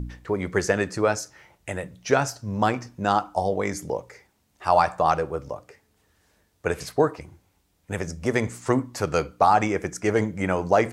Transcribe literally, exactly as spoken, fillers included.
to what you presented to us, and it just might not always look how I thought it would look. But if it's working, and if it's giving fruit to the body, if it's giving, you know, life